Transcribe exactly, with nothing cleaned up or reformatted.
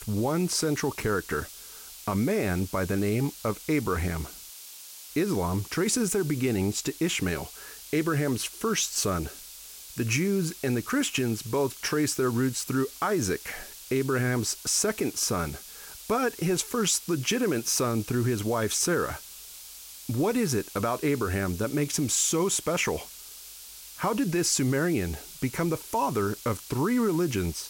with one central character, a man by the name of Abraham. Islam traces their beginnings to Ishmael, Abraham's first son. The Jews and the Christians both trace their roots through Isaac, Abraham's second son, but his first legitimate son through his wife Sarah. What is it about Abraham that makes him so special? How did this Sumerian become the father of three religions